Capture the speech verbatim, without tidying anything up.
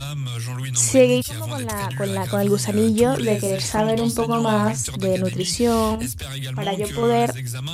Seguí como con, la, con, la, con el gusanillo de querer saber un poco más de nutrición para yo poder